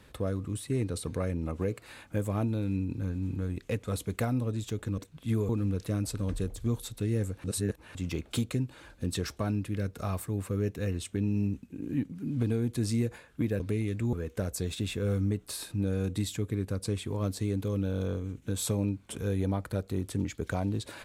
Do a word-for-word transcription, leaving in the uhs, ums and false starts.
Tuai dass der Brian Greg waren een etwas bekanntere die um der jetzt würze dass D J kicken wenn sehr spannend wie dat aflo wird ich bin benöte sie wieder B du wird tatsächlich äh, mit ne die tatsächlich orange Sound äh, gemacht hat die ziemlich bekannt ist